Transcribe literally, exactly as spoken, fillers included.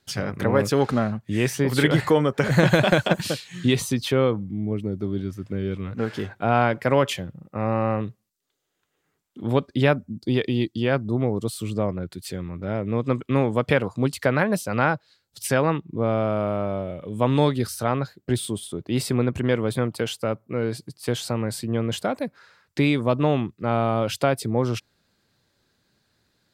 Открывайте ну, окна если в чё... других комнатах. Если что, можно это вырезать, наверное. Окей. А, короче, а, вот я, я, я думал, рассуждал на эту тему, да. Ну, вот, ну, во-первых, мультиканальность, она в целом во, во многих странах присутствует. Если мы, например, возьмем те, штат, те же самые Соединенные Штаты, ты в одном а, штате можешь